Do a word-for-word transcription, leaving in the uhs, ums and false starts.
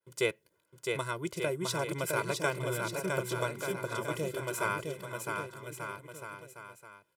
เจ็ดมหาวิทยาลัยวิชาธรรมศาสตร์และการเมืองซึ่งปัจจุบันคือมหาวิทยาลัยธรรมศาสตร์